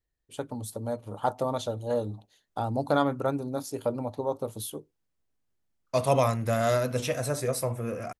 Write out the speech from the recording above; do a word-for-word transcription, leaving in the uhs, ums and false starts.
بشكل مستمر حتى وانا شغال، آه ممكن اعمل براند لنفسي يخليني مطلوب اكتر في السوق. اه طبعا، ده ده شيء اساسي اصلا في